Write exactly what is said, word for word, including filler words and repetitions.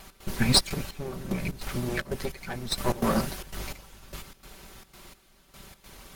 The prehistoric human remains from Neolithic times are found.